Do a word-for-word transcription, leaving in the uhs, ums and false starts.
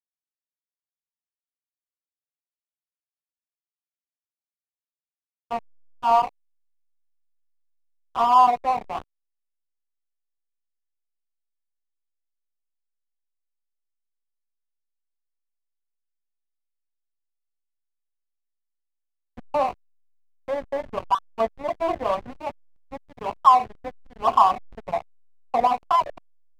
哦哦，这样子。哦，就是多久吧？我觉得多久就是就是有好就是有好事的，可能快